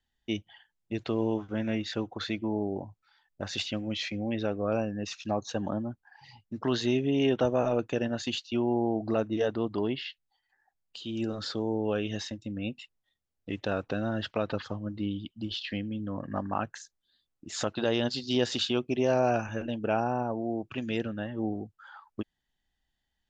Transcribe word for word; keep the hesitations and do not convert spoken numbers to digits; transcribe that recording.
E eu tô vendo aí se eu consigo assistir alguns filmes agora, nesse final de semana. Inclusive, eu tava querendo assistir o Gladiador dois, que lançou aí recentemente. Ele tá até nas plataformas de, de streaming no- na Max. E Só que daí, antes de assistir, eu queria relembrar o primeiro, né? O,